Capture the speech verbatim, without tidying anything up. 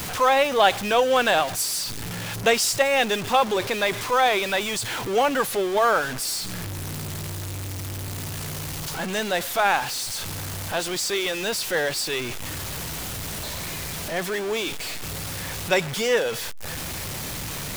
pray like no one else. They stand in public and they pray and they use wonderful words. And then they fast, as we see in this Pharisee, every week. They give.